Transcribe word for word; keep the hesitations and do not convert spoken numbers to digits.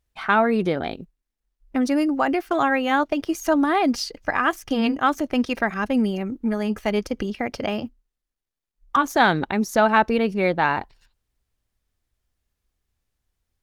How are you doing? I'm doing wonderful, Arielle. Thank you so much for asking. Also, thank you for having me. I'm really excited to be here today. Awesome. I'm so happy to hear that.